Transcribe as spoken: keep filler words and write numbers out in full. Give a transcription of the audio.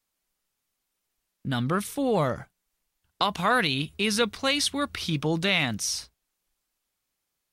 Number four. A party is a place where people dance.